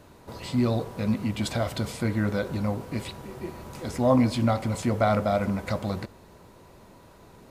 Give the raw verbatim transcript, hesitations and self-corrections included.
heal, and you just have to figure that, you know, if as long as you're not going to feel bad about it in a couple of days.